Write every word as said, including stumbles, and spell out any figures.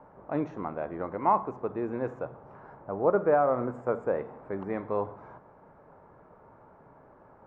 ein Shman that. You don't get Malchus, but there's an Issa. Now what about on a Mitzvah say? For example,